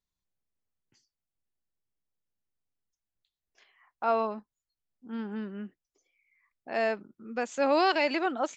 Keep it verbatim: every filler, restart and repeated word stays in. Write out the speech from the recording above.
اه. أمم، أمم. آه، بس هو غالبا اصلا